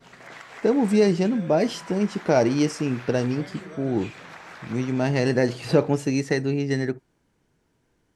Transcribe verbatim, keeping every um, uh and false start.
Estamos viajando bastante, cara. E assim, pra mim que, pô, veio de uma realidade que só consegui sair do Rio de Janeiro